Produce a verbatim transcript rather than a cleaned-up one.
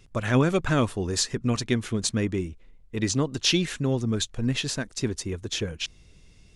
But however powerful this hypnotic influence may be, it is not the chief nor the most pernicious activity of the Church.